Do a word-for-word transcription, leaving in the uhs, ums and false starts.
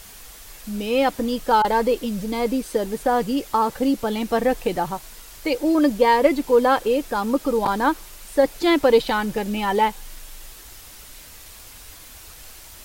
में अपनी कारा दे इंजनै दी सर्विसा गी आखरी पलें पर रक्खे दा हा, ते हून गैरज कोला एह् कम्म करोआना सच्चैं परेशान करने आह्‌ला ऐ।